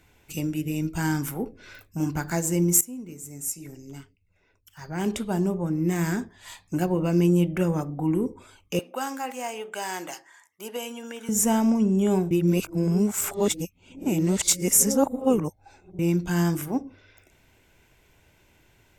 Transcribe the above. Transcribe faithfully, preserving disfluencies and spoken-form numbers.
embiro empanvu mu mpaka z'emisinde ez'ensi yonna. Abantu bano bonna nga bwe bamenyeddwa waggulu, eggwanga lya Uganda libeenyumirizaamu nnyo bimekumufoke eno kitegeeza okukola empanvu